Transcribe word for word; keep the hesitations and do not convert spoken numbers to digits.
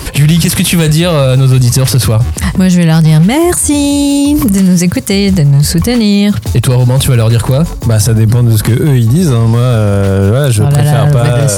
Julie, qu'est-ce que tu vas dire à nos auditeurs ce soir ? Moi, je vais leur dire merci de nous écouter, de nous soutenir. Et toi, Romain, tu vas leur dire quoi ? Bah, ça dépend de ce que eux ils disent. Hein. Moi, euh, voilà, je oh préfère là là, pas.